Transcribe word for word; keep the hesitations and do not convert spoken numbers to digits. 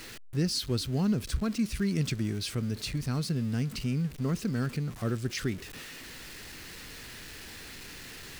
This was one of twenty-three interviews from the two thousand nineteen North American Art of Retreat.